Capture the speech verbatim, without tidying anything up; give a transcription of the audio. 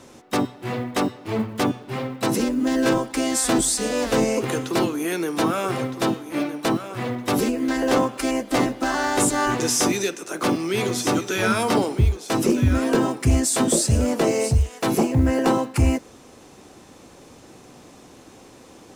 Dime lo que sucede. Porque tú no vienes más. Dime lo que te pasa. Decídete, estar conmigo si yo te amo. Dime lo que sucede. Dime lo que